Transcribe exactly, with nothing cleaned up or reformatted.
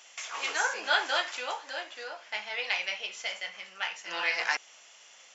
You don't don't don't you don't you like having like the headsets and hand mics and all that.